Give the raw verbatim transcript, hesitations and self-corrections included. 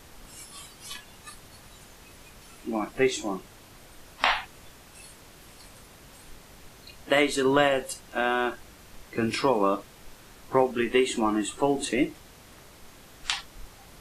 Like this one. There is a L E D uh, controller. Probably this one is faulty.